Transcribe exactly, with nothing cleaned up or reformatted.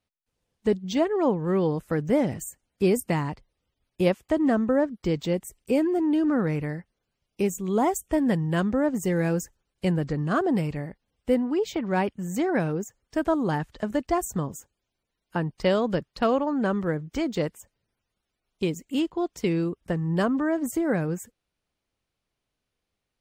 The general rule for this is that if the number of digits in the numerator is less than the number of zeros in the denominator, then we should write zeros to the left of the decimals until the total number of digits is equal to the number of zeros